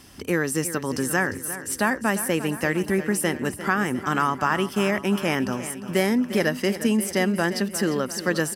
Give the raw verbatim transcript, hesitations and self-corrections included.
Irresistible desserts. Start by saving thirty-three percent with Prime on all body care and candles. Then get a fifteen stem bunch of tulips for just